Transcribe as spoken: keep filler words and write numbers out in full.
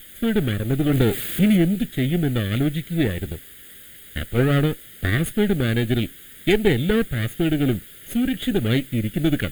Password മറന്നതുകൊണ്ട് ഇനി എന്തു ചെയ്യുമെന്ന് ആലോചിക്കുകയായിരുന്നു. അപ്പോഴാണ് പാസ്വേഡ് മാനേജറിൽ എന്റെ എല്ലാ പാസ്വേഡുകളും സുരക്ഷിതമായി ഇരിക്കുന്നത് കണ്ടത്.